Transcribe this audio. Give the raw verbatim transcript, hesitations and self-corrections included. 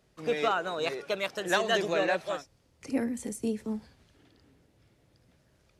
Que pas, non, Camerton, c'est là, on dévoile la fin. The earth is evil.